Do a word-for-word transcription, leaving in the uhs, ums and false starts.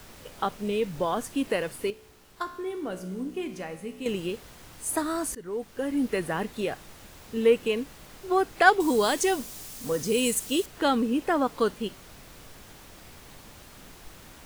अपने बॉस की तरफ से अपने मजमून के जायजे के लिए सांस रोककर इंतजार किया, लेकिन वो तब हुआ जब मुझे इसकी कम ही तवक्को थी।